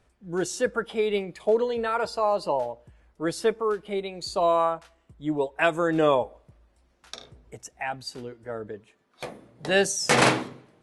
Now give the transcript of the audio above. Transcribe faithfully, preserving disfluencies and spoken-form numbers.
reciprocating, totally not a Sawzall, reciprocating saw you will ever know. It's absolute garbage. This